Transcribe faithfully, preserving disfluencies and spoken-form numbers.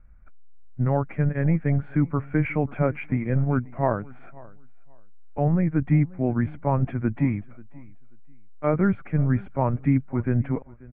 Nor can anything superficial touch the inward parts. Only the deep will respond to the deep. Others can respond deep within to